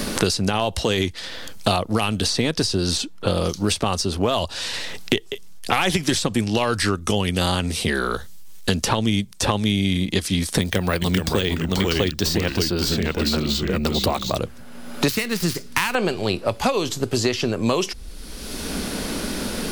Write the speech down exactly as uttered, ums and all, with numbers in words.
this, and now I'll play uh, Ron DeSantis's uh, response as well. It, it, I think there's something larger going on here. And tell me, tell me if you think I'm right. Let me play, let me play DeSantis's, and, and, then, and then we'll talk about it. DeSantis is adamantly opposed to the position that most